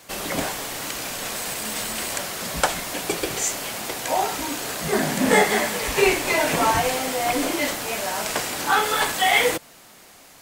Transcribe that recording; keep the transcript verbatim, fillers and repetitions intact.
He's gonna buy it and then he just gave up. I'm not this.